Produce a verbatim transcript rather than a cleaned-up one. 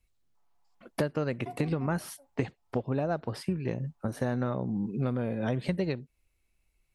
trato de que esté lo más despoblada posible. O sea, no, no me, hay gente que